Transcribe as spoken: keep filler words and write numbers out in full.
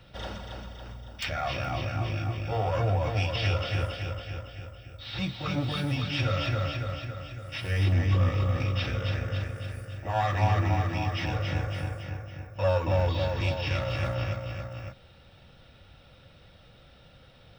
Challenge or feature. Sequence feature. Chamber feature. Guardian feature. Bonus feature.